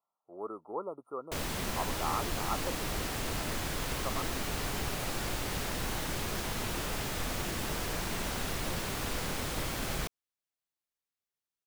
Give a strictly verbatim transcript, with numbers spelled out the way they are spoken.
ஒரு கோல் அடிச்சோன்னு அவங்க ஆடின ஆட்டத்துக்கு